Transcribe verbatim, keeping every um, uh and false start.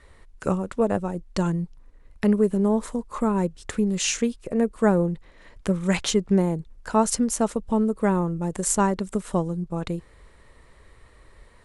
God, what have I done?" And with an awful cry between a shriek and a groan, the wretched man cast himself upon the ground by the side of the fallen body.